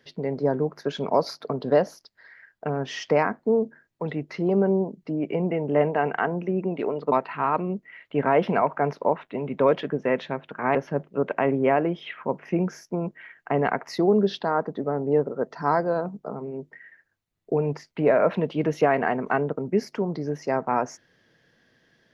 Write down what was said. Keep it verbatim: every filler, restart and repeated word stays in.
den Dialog zwischen Ost und West äh, stärken und die Themen, die in den Ländern anliegen, die unsere Ort haben, die reichen auch ganz oft in die deutsche Gesellschaft rein. Deshalb wird alljährlich vor Pfingsten eine Aktion gestartet über mehrere Tage ähm, und die eröffnet jedes Jahr in einem anderen Bistum. Dieses Jahr war es